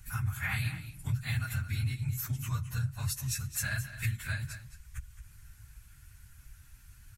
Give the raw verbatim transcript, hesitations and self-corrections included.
am Rhein und einer der wenigen Fundorte aus dieser Zeit weltweit.